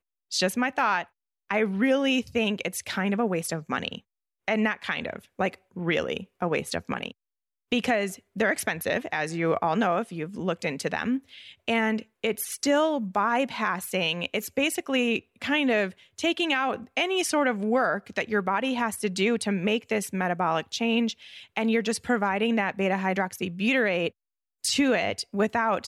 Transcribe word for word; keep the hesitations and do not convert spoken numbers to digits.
it's just my thought. I really think it's kind of a waste of money. And not kind of, like really a waste of money. Because they're expensive, as you all know if you've looked into them. And it's still bypassing, it's basically kind of taking out any sort of work that your body has to do to make this metabolic change. And you're just providing that beta hydroxybutyrate to it without